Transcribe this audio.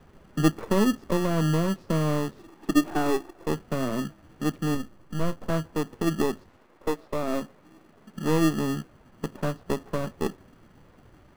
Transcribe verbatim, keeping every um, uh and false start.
The plates allow more cells to be housed per fan, which means more possible piglets per cell, raising the possible profit.